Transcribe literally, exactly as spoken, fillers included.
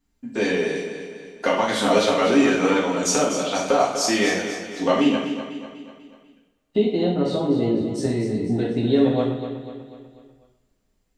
de, capaz que es una batalla perdida, trata de convencerla, ya está, sigue tu camino. Sí, tienes razón, eh, se invertiría mejor.